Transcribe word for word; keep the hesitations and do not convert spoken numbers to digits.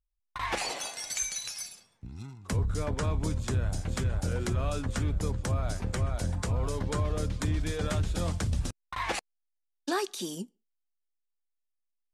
খোকা বাবু যা লাল জুতো পায় বড় বড় তীরের আশা Likey